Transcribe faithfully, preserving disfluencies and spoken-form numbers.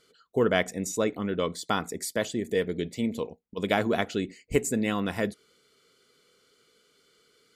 quarterbacks in slight underdog spots, especially if they have a good team total. Well, the guy who actually hits the nail on the head